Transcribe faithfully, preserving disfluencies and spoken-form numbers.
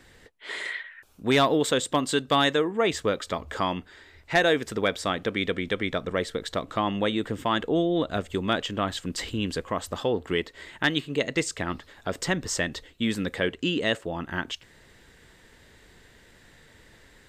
We are also sponsored by the raceworks dot com. Head over to the website w w w dot the raceworks dot com where you can find all of your merchandise from teams across the whole grid, and you can get a discount of ten percent using the code E F one at